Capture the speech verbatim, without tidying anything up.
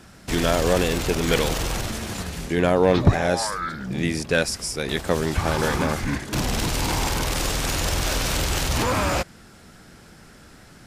Do not run it into the middle. Do not run past these desks that you're covering behind right now.